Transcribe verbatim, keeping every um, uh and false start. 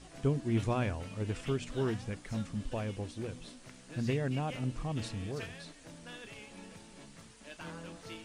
"Don't revile" are the first words that come from Pliable's lips, and they are not unpromising words.